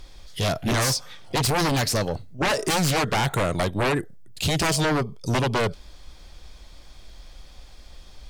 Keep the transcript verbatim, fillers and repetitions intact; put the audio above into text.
Yeah. You know, it's really next level. What is your background? Like, where, can you tell us a little, a little bit